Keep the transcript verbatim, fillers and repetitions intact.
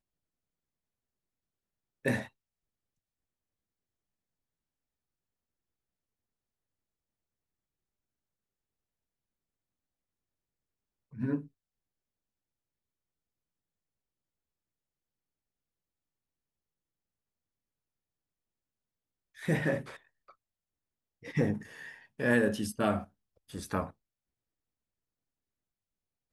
Eh, mhm. Eh, ci sta, ci sta.